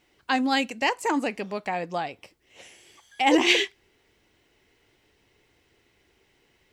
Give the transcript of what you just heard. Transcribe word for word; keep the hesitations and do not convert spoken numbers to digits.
I'm like, that sounds like a book I would like. And I,